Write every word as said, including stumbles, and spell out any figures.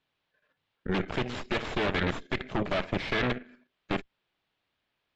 Le prédisperseur et le spectrographe échelle